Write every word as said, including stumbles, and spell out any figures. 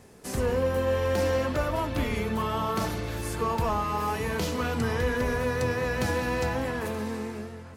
Себе в обіймах сховаєш мене.